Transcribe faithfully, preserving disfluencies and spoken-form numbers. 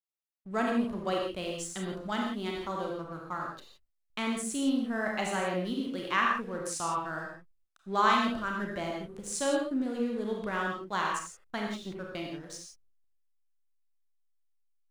running with a white face and with one hand held over her heart, and seeing her, as I immediately afterwards saw her, lying upon her bed with the so familiar little brown flask clenched in her fingers.